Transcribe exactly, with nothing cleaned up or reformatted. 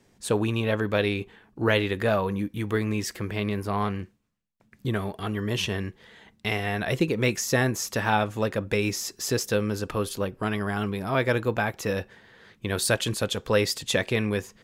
So we need everybody ready to go. And you, you bring these companions on, you know, on your mission. And I think it makes sense to have like a base system as opposed to like running around and being, oh, I got to go back to, you know, such and such a place to check in with